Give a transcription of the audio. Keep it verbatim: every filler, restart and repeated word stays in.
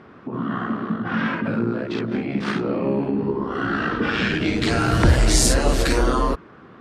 And let your beat flow. You got yourself go.